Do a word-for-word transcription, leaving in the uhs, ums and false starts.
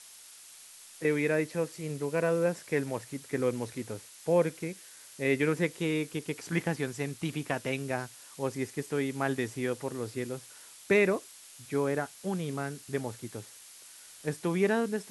Te hubiera dicho sin lugar a dudas que, el mosquito, que los mosquitos, porque eh, yo no sé qué, qué, qué explicación científica tenga o si es que estoy maldecido por los cielos, pero yo era un imán de mosquitos. Estuviera donde